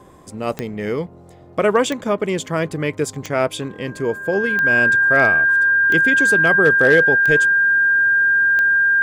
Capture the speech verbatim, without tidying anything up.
is nothing new, but a Russian company is trying to make this contraption into a fully manned craft. It features a number of variable pitch